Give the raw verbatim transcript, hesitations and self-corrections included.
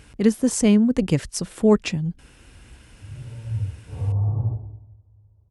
It is the same with the gifts of fortune.